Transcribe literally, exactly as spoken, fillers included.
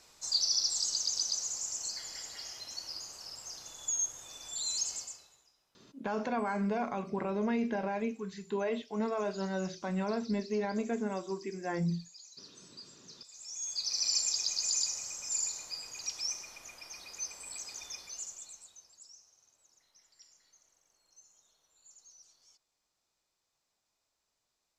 D'altra banda, el corredor mediterrani constitueix una de les zones espanyoles més dinàmiques en els últims anys.